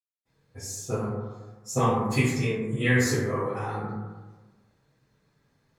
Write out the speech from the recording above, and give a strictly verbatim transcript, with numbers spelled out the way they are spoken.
So some fifteen years ago, and